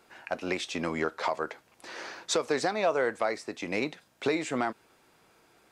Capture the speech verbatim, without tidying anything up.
at least you know you're covered. So if there's any other advice that you need, please remember